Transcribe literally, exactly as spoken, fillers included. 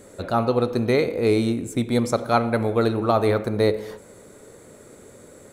കാന്തപുരത്തിൻ്റെ ഈ C P M സർക്കാരിൻ്റെ മുകളിലുള്ള അദ്ദേഹത്തിൻ്റെ